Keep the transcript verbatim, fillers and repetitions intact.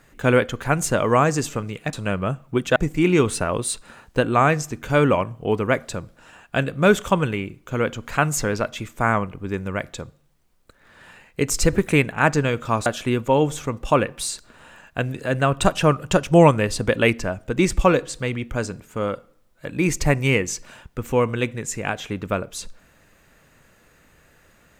Colorectal cancer arises from the epitheloma, which are epithelial cells that lines the colon or the rectum, and most commonly colorectal cancer is actually found within the rectum. It's typically an adenocarcinoma that actually evolves from polyps, and, and I'll touch on touch more on this a bit later, but these polyps may be present for at least ten years before a malignancy actually develops.